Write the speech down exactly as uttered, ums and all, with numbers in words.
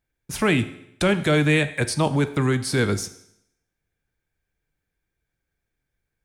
three. Don't go there, it's not worth the rude service.